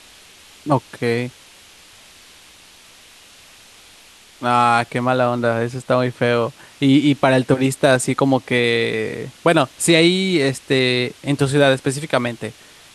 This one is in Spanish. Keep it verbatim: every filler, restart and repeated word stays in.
Ok. Ah, qué mala onda, eso está muy feo. Y, y para el turista, así como que, bueno, si hay, este, en tu ciudad específicamente.